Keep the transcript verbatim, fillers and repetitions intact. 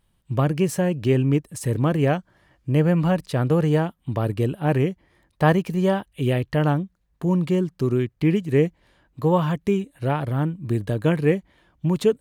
ᱵᱟᱨᱜᱮᱥᱟᱭ ᱜᱮᱞ ᱢᱤᱛ ᱥᱮᱨᱢᱟ ᱨᱮᱭᱟᱜ ᱱᱚᱵᱷᱮᱢᱵᱚᱨ ᱪᱟᱸᱫᱳ ᱨᱮᱭᱟᱜ ᱵᱟᱨᱜᱮᱞ ᱟᱨᱮ ᱛᱟᱹᱨᱤᱠᱷ ᱨᱮᱭᱟᱜ ᱮᱭᱟᱭ ᱴᱟᱲᱟᱝ ᱯᱩᱱᱜᱮᱞ ᱛᱩᱨᱩᱭ ᱴᱤᱲᱤᱡ ᱨᱮ ᱜᱳᱣᱟᱦᱟᱴᱤ ᱨᱟᱜ ᱨᱟᱱ ᱵᱤᱨᱫᱟᱹᱜᱟᱲ ᱨᱮ ᱢᱩᱪᱟᱹᱫ